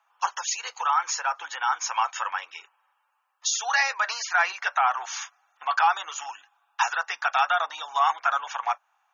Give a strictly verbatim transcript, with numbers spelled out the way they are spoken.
और तफसीर कुरान सिरातुल जनान समात फरमाएंगे। सूरह बनी इसराइल का तारुफ, मकाम नुज़ूल। हजरत कतादा रज़ियल्लाहु तआला अन्हु फरमाते